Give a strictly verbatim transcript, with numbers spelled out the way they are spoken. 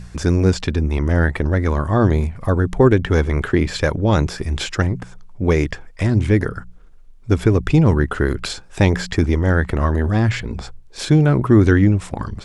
enlisted in the American Regular Army are reported to have increased at once in strength, weight, and vigor. The Filipino recruits, thanks to the American Army rations, soon outgrew their uniforms